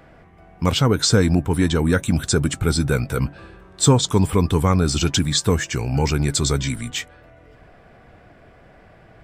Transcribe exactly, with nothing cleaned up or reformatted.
Marszałek Sejmu powiedział, jakim chce być prezydentem, co skonfrontowane z rzeczywistością może nieco zadziwić.